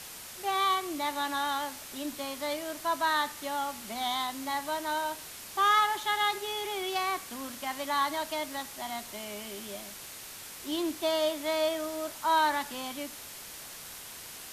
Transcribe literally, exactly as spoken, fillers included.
Benne van az intéző úr kabátja, benne van a páros aranygyűrűje, turkevi lánya kedves szeretője. Intéző úr, arra kérjük,